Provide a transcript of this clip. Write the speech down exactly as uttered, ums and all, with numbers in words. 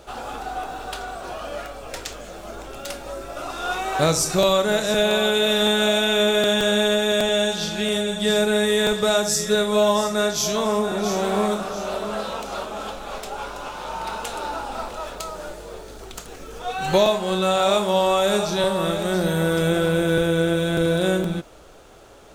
از کار عشق این گره بسته وا نشد، با علمای جمع